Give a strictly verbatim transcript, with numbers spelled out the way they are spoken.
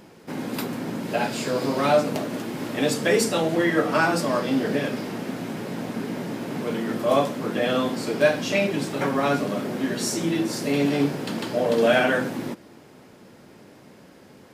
That's your horizon line. And it's based on where your eyes are in your head. Whether you're up or down, so that changes the horizon line. Whether you're seated, standing, on a ladder,